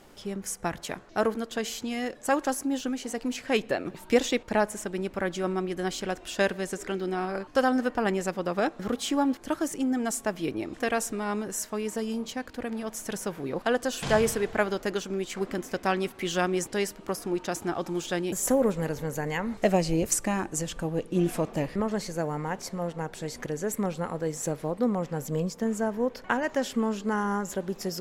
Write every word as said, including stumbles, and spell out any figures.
wsparcia, a równocześnie cały czas mierzymy się z jakimś hejtem. W pierwszej pracy sobie nie poradziłam, mam jedenaście lat przerwy ze względu na totalne wypalenie zawodowe. Wróciłam trochę z innym nastawieniem. Teraz mam swoje zajęcia, które mnie odstresowują, ale też daję sobie prawo do tego, żeby mieć weekend totalnie w piżamie. To jest po prostu mój czas na odmurzenie. Są różne rozwiązania. Ewa Ziejewska ze szkoły Infotech. Można się załamać, można przejść kryzys, można odejść z zawodu, można zmienić ten zawód, ale też można zrobić coś